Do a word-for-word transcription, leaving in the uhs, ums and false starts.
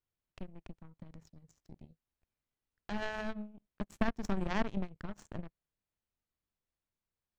kende ik het al tijdens mijn studie. Um, het staat dus al jaren in mijn kast en het